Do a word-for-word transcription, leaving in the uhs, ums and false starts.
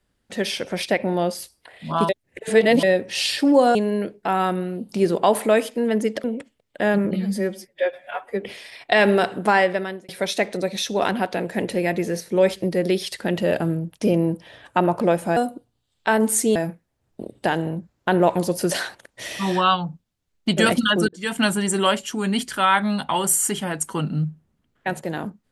Tisch verstecken muss. Wow. Die für Schuhe, ähm, die so aufleuchten, wenn sie ähm, mhm. ich weiß nicht, ob sie abgibt. Ähm, weil wenn man sich versteckt und solche Schuhe anhat, dann könnte ja dieses leuchtende Licht könnte ähm, den Amokläufer anziehen, dann anlocken sozusagen. Oh wow. Die dürfen also, die dürfen also diese Leuchtschuhe nicht tragen aus Sicherheitsgründen. Ganz genau.